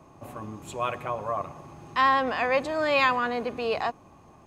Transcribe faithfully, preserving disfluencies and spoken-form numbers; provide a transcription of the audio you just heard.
from Salida, Colorado? Um, originally, I wanted to be a